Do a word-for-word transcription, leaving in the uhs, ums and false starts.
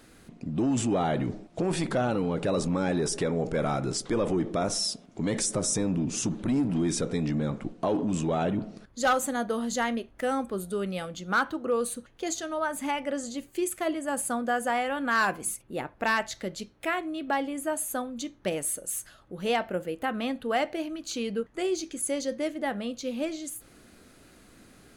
do usuário. Como ficaram aquelas malhas que eram operadas pela Voipaz? Como é que está sendo suprido esse atendimento ao usuário? Já o senador Jaime Campos, do União de Mato Grosso, questionou as regras de fiscalização das aeronaves e a prática de canibalização de peças. O reaproveitamento é permitido desde que seja devidamente registrado.